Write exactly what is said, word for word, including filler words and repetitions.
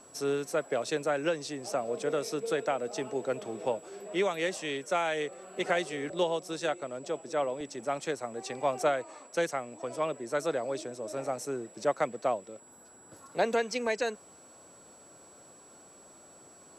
只在表现在韧性上，我觉得是最大的进步跟突破。以往也许在一开局落后之下，可能就比较容易紧张怯场的情况，在这一场混双的比赛，这两位选手身上是比较看不到的。男团金牌战。